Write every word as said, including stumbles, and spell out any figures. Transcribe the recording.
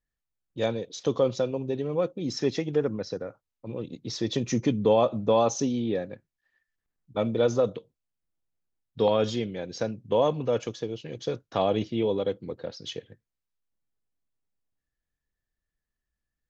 Yani Stockholm sendromu dediğime bakma, İsveç'e giderim mesela. Ama İsveç'in çünkü doğa, doğası iyi yani. Ben biraz daha do- doğacıyım yani. Sen doğa mı daha çok seviyorsun yoksa tarihi olarak mı bakarsın şehre?